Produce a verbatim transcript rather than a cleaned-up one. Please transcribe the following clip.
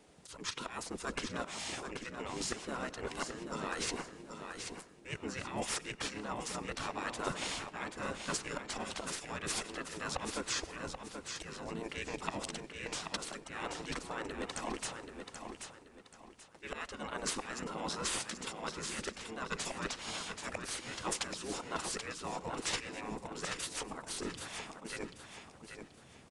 zum Straßenverkehr, Verkehr und Sicherheit in allen Bereichen. Beten Sie auch für die Kinder unserer Mitarbeiter, dass ihre Tochter Freude findet in der Sonntagsschule. Ihr Sohn hingegen braucht den Gehen, dass er gerne in die Gemeinde mitkommt. Die Leiterin eines Waisenhauses, die traumatisierte Kinder betreut, verzweifelt auf der Suche nach Seelsorge und Training, um selbst zu wachsen und den